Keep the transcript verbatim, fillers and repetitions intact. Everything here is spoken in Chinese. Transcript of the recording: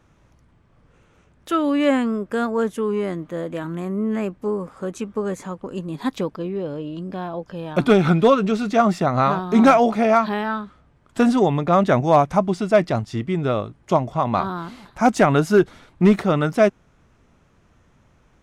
住院跟未住院的两年内不合计不可以超过一年，他九个月而已，应该 OK 啊。呃、对，很多人就是这样想啊，啊应该 OK 啊。对啊。但是我们刚刚讲过啊，他不是在讲疾病的状况嘛，啊、他讲的是你可能在